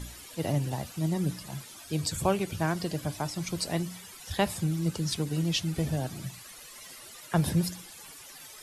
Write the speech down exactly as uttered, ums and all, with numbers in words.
mit einem leitenden Ermittler. Demzufolge plante der Verfassungsschutz ein Treffen mit den slowenischen Behörden. Am fünften